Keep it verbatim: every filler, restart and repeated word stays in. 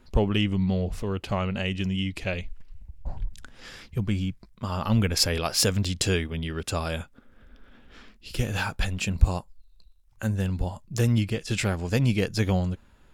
probably even more for retirement age in the U K. You'll be, uh, I'm going to say like seventy-two when you retire. You get that pension pot, and then what? Then you get to travel. Then you get to go on the